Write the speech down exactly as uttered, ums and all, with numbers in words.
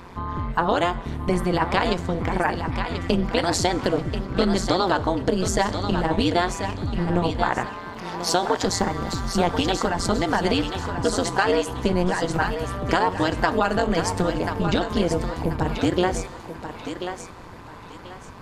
Ahora, desde la calle Fuencarral, en pleno centro, donde todo va con prisa y la vida no para. Son muchos años y aquí en el corazón de Madrid los hostales tienen alma. Cada puerta guarda una historia y yo quiero compartirlas, compartirlas.